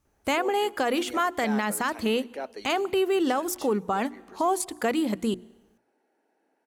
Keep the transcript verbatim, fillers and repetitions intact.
તેમણે કરિશ્મા તન્ના સાથે એમ T V લવ school પણ હોસ્ટ કરી હતી.